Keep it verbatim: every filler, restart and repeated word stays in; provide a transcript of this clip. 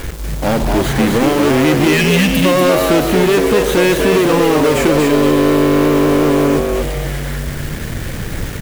En poursuivant le rivière, il trace tous les forçats sous les longs cheveux.